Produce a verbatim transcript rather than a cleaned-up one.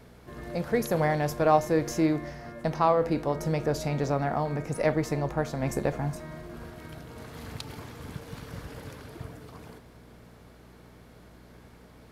increase awareness, but also to empower people to make those changes on their own, because every single person makes a difference.